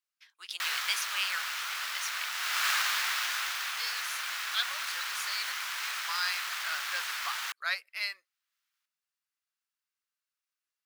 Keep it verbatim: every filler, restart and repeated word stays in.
We can do it this way or we can do it this way. Yes, I've always heard the saying, a confused mind uh, doesn't buy, right? And